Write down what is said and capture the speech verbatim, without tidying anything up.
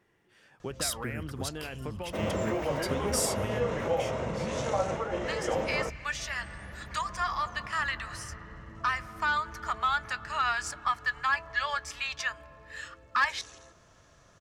With that Rams Monday Night Football game. This is Mushen, daughter of the Kalidus. I found Commander Kurz of the Night Lord's Legion. I